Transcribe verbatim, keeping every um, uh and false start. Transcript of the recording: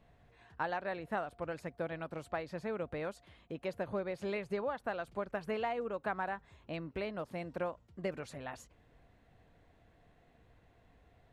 a las realizadas por el sector en otros países europeos y que este jueves les llevó hasta las puertas de la Eurocámara en pleno centro de Bruselas.